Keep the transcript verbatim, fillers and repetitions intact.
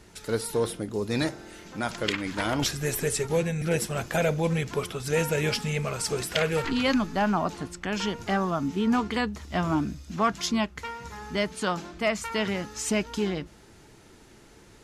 četrdeset osme godine na Kalemegdanu. šezdeset treće godine igrali smo na Karaburnu i pošto Zvezda još nije imala svoj stadion. I jednog dana otac kaže, evo vam vinograd, evo vam voćnjak, deco, testere, sekire.